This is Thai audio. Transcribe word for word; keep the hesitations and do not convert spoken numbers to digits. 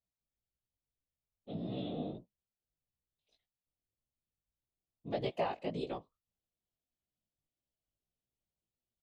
อืมบรรยากาศก็ดีเนาะ